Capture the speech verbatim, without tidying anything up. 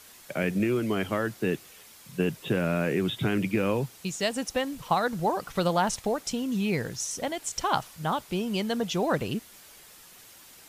I knew in my heart that that uh, it was time to go. He says it's been hard work for the last fourteen years, and it's tough not being in the majority.